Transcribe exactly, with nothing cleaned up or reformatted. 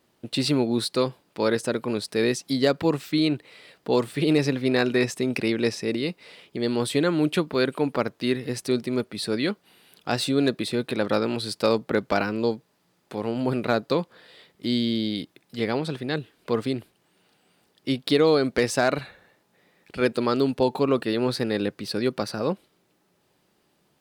Muchísimo gusto poder estar con ustedes y ya por fin, por fin es el final de esta increíble serie y me emociona mucho poder compartir este último episodio. Ha sido un episodio que la verdad hemos estado preparando por un buen rato y llegamos al final, por fin. Y quiero empezar retomando un poco lo que vimos en el episodio pasado.